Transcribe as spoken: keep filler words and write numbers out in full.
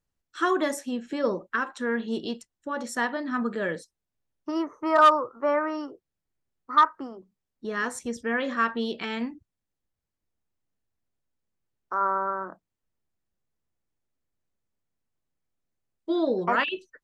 How does he feel after he eats forty-seven hamburgers? He feels very happy. Yes, he's very happy and uh, full, right?